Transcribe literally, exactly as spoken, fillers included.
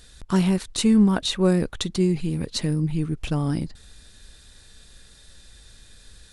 "I have too much work to do here at home," he replied.